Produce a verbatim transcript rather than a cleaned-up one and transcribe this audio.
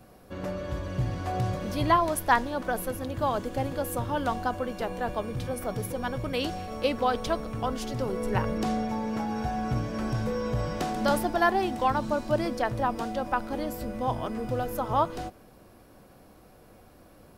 जिला और स्थानीय प्रशासनिक अधिकारी लंकापोड़ी यात्रा कमिटीर सदस्य मानक नहीं बैठक अनुष्ठित होता। दशपल्लार यह गणपर्व यात्रा मंच पाखरे शुभ अनुकूल सह